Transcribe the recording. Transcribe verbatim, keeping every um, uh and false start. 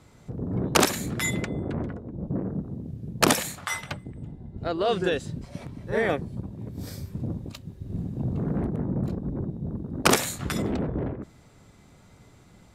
I love this. Damn.